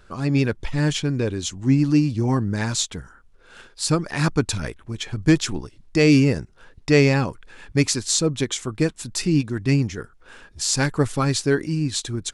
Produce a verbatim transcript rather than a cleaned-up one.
I mean a passion that is really your master. Some appetite which habitually, day in, day out, makes its subjects forget fatigue or danger, and sacrifice their ease to its